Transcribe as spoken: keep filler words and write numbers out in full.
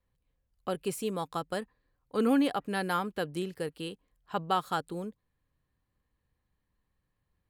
اور کسی موقع پر انہوں نے اپنا نام تبدیل کرکے حبہ خاتون